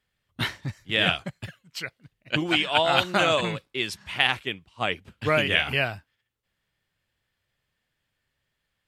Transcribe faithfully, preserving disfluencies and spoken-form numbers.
Yeah. Who we all know is packing pipe. Right, yeah. yeah.